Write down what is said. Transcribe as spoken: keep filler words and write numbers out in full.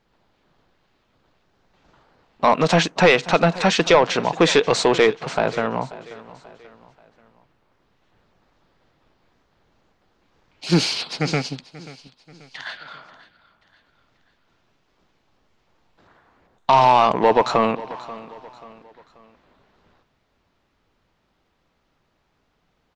哦，那他是他也他那他是教职吗？会是 associate professor 吗？啊，萝卜坑。